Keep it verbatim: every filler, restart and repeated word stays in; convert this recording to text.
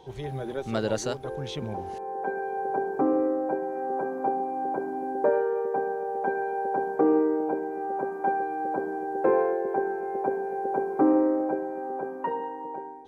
وفيه المدرسة مدرسة موجودة، كل شيء موجود.